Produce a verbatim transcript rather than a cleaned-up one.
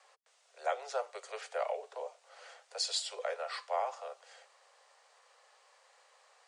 Langsam begriff der Autor, dass es zu einer Sprache